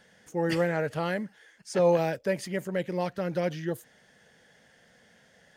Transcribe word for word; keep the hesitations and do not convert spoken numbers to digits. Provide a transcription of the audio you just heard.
before we run out of time. So uh, thanks again for making Locked On Dodgers your